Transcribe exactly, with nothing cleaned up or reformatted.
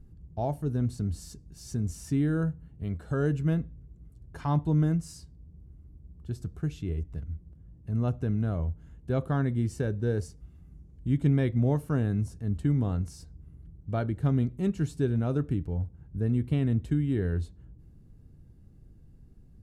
offer them some s- sincere encouragement, compliments. Just appreciate them and let them know. Dale Carnegie said this: you can make more friends in two months by becoming interested in other people than you can in two years